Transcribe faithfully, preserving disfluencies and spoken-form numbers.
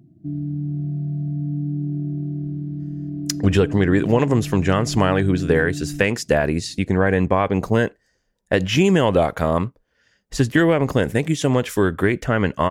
Would you like for me to read it? One of them is from John Smiley, who's there. He says, thanks, daddies. You can write in Bob and Clint at gmail dot com. He says, dear Bob and Clint, thank you so much for a great time in